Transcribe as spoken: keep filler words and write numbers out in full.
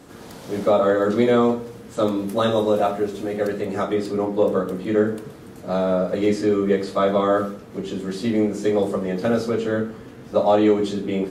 We've got our Arduino, some line level adapters to make everything happy so we don't blow up our computer. Uh, a Yaesu E X five R, which is receiving the signal from the antenna switcher, the audio which is being